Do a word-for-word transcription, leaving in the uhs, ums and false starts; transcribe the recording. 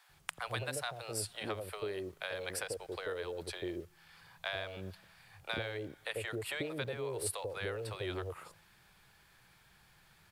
And when this happens, you have a fully um, accessible player available to you. Um, now, if you're queuing the video, it'll stop there until the user